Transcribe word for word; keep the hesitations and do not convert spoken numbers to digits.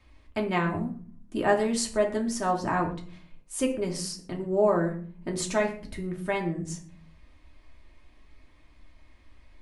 And now the others spread themselves out, sickness and war and strife between friends.